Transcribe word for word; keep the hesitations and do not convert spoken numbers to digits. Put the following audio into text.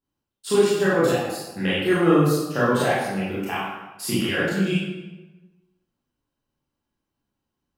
Switch to TurboTax. Make your moves. TurboTax and make them count. See P R T G.